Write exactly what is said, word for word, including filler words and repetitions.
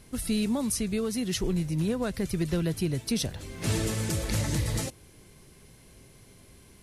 في منصب وزير شؤون الدينية وكاتب الدولة للتجارة.